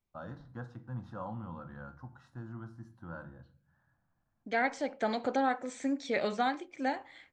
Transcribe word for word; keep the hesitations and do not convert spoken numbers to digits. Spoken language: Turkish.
Hayır, gerçekten işe almıyorlar ya. Çok iş tecrübesi istiyor her yer. Gerçekten o kadar haklısın ki özellikle